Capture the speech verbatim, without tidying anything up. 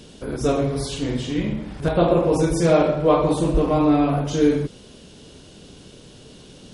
za wywóz śmieci. Taka propozycja była konsultowana, czy